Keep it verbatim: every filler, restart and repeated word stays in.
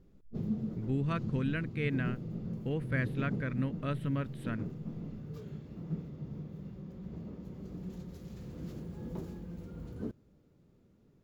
ਬੂਹਾ ਖੋਲ੍ਹਣ ਕੇ ਨਾ ਉਹ ਫੈਸਲਾ ਕਰਨੋਂ ਅਸਮਰਥ ਸਨ।